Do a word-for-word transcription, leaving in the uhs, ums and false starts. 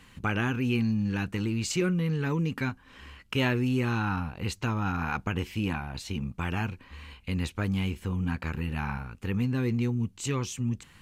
parar y en la televisión, en la única que había, estaba, aparecía sin parar, en España hizo una carrera tremenda, vendió muchos, muchos